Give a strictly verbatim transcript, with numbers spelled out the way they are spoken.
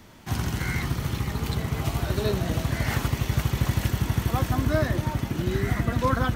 समझे अपने बोर्ड